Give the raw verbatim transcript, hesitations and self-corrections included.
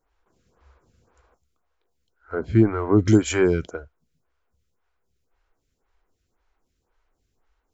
афина выключи это